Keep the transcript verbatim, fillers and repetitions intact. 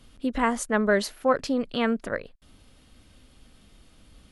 He passed numbers fourteen and three.